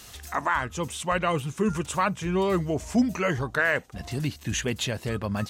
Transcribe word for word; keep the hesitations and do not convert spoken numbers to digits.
Aber als ob es zweitausendfünfundzwanzig nur irgendwo Funklöcher gäbe. Natürlich, du schwätzt ja selber manchmal